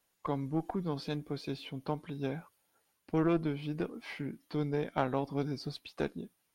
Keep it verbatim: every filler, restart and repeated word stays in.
Comme beaucoup d'anciennes possessions templières, Palau-de-Vidre fut donné à l'ordre des Hospitaliers.